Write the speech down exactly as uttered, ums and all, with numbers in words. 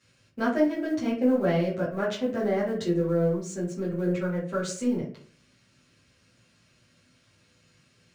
Nothing had been taken away, but much had been added to the room since Midwinter had first seen it.